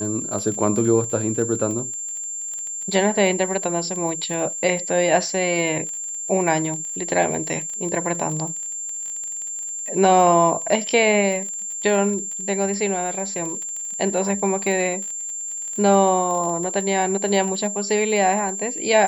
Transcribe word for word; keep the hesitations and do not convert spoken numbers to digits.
En- ¿Hace cuánto que vos estás interpretando? Yo no estoy interpretando hace mucho, estoy hace un año, literalmente, interpretando. No, es que yo n- tengo diecinueve recién, entonces como que no, no tenía, no tenía muchas posibilidades antes y a-